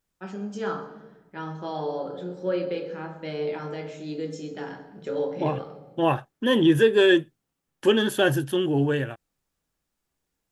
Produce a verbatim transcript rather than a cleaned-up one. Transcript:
花生酱，然后就喝一杯咖啡，然后再吃一个鸡蛋就 OK 哇了。哇，那你这个不能算是中国味了。